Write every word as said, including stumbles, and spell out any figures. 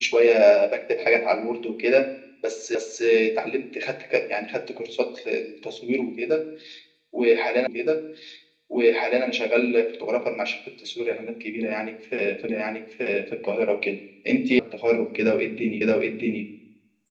شويه بكتب حاجات على الوورد وكده، بس بس اتعلمت خدت ك- يعني خدت كورسات للتصوير وكده. وحاليا كده وحاليا انا شغال فوتوغرافر مع شركه تصوير اعلانات كبيره يعني في في يعني في, في القاهره وكده. انت التخرج كده وايه الدنيا كده وايه الدنيا